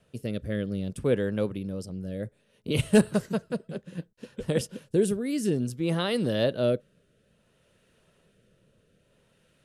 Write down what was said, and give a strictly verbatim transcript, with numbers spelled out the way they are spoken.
anything apparently on Twitter. Nobody knows I'm there. Yeah, there's there's reasons behind that. Uh,